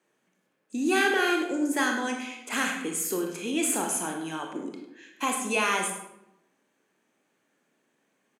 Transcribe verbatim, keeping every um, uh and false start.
یمن اون زمان تحت سلطه ساسانیا بود. پس یزد